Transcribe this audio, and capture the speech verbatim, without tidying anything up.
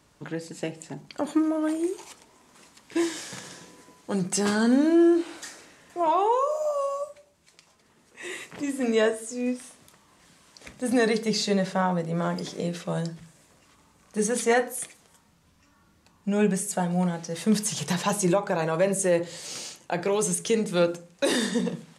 Größe sechzehn. Ach mein. Und dann... Oh, die sind ja süß. Das ist eine richtig schöne Farbe, die mag ich eh voll. Das ist jetzt null bis zwei Monate. fünfzig, da passt die locker rein, auch wenn es ein großes Kind wird.